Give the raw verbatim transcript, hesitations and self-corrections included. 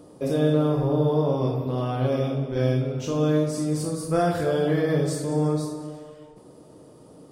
Tena hotnare ben choice Jesus be Christus